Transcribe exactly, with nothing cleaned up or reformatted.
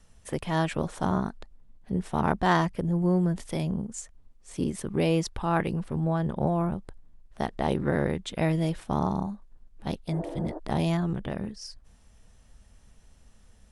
the casual thought, and far back in the womb of things sees the rays parting from one orb that diverge ere they fall by infinite diameters.